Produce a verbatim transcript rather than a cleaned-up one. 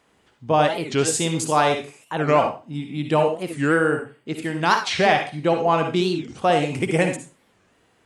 But it just seems like, I don't know, you, you don't, if you're, if you're not Czech, you don't want to be playing against